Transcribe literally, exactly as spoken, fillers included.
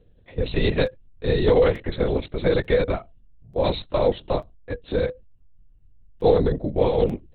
ja siihen ei ole ehkä sellaista selkeää vastausta, että se toimenkuva on